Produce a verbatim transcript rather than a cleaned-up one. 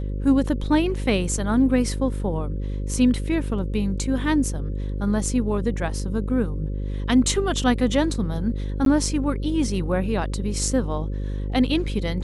who with a plain face and ungraceful form seemed fearful of being too handsome unless he wore the dress of a groom, and too much like a gentleman unless he were easy where he ought to be civil, an impudent